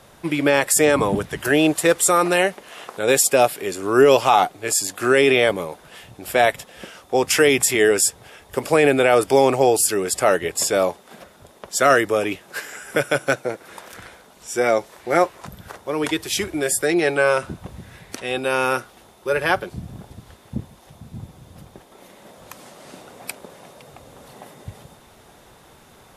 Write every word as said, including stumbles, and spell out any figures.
B Max ammo with the green tips on there. Now this stuff is real hot. This is great ammo. In fact, old Trades here was complaining that I was blowing holes through his targets, so sorry, buddy. So, well, why don't we get to shooting this thing and uh, and uh, let it happen.